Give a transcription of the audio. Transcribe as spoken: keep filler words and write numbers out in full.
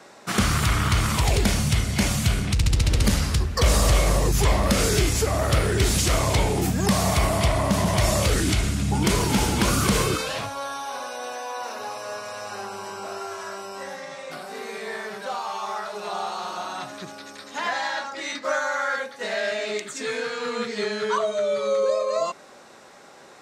To you.